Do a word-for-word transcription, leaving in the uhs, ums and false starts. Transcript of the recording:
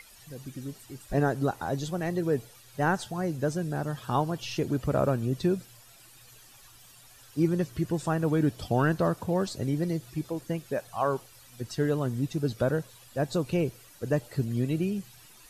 because it's, it's and I, I just want to end it with, that's why it doesn't matter how much shit we put out on YouTube. Even if people find a way to torrent our course, and even if people think that our material on YouTube is better, that's okay. But that community